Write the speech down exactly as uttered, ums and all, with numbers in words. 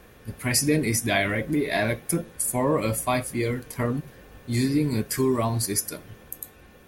The President is directly elected for a five-year term using a two-round system.